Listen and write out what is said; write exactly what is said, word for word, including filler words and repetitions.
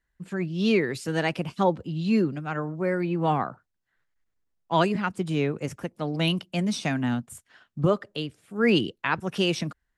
for years so that I could help you no matter where you are. All you have to do is click the link in the show notes, book a free application